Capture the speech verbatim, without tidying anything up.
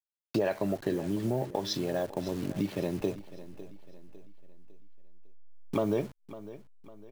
si era como que lo mismo o si era como diferente. ¿Mandé? ¿Mandé? ¿Mandé?